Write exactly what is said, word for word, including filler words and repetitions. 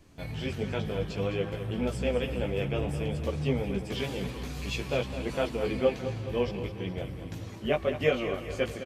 В жизни каждого человека. Именно своим родителям я обязан своими спортивными достижениями и считаю, что для каждого ребенка должен быть пример. Я поддерживаю сердце.